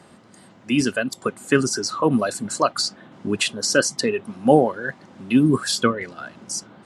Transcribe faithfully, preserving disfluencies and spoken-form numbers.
These events put Phyllis' home life in flux, which necessitated more new storylines.